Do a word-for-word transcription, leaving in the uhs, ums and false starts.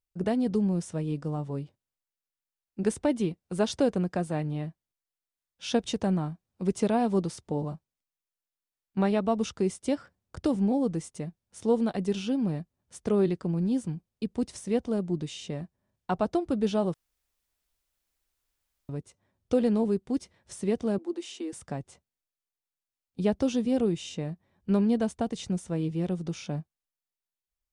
когда не думаю своей головой. «Господи, за что это наказание?» — шепчет она, вытирая воду с пола. Моя бабушка из тех, кто в молодости, словно одержимые, строили коммунизм и путь в светлое будущее, а потом побежала в то ли новый путь в светлое будущее искать. Я тоже верующая, но мне достаточно своей веры в душе.